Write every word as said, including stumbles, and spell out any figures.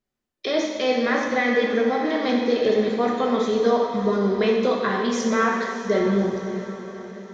Es el más grande y probablemente el mejor conocido monumento a Bismarck del mundo.